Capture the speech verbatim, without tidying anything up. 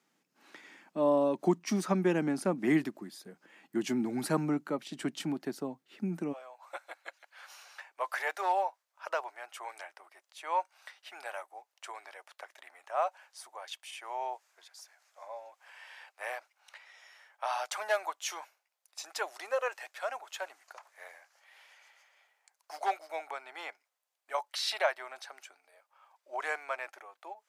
어, 고추 선별하면서 매일 듣고 있어요. 요즘 농산물 값이 좋지 못해서 힘들어요. 뭐 그래도 하다 보면 좋은 날도 오겠죠. 힘내라고 좋은 노래 부탁드립니다. 수고하십시오. 그러셨어요. 어, 네. 아, 청양고추. 진짜 우리나라를 대표하는 고추 아닙니까? 예. 구공구공 번님이 역시 라디오는 참 좋네요. 오랜만에 들어도